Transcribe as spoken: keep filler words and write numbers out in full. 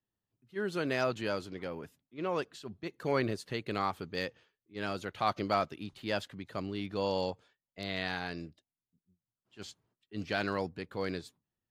here's an analogy I was going to go with. You know, like, so Bitcoin has taken off a bit, you know, as they're talking about the E T Fs could become legal, and just in general, Bitcoin is